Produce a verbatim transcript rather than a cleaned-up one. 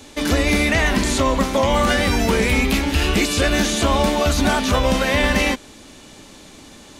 Clean and sober for a week. He said his soul was not troubled any.